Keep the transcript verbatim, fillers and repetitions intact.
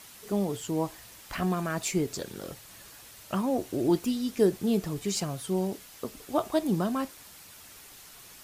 跟我说他妈妈确诊了，然后我第一个念头就想说，我我你妈妈